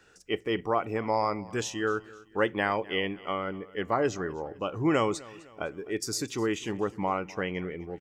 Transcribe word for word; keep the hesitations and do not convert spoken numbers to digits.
if they brought him on this year right now in an advisory role. But who knows? Uh, it's a situation worth monitoring, and, and we'll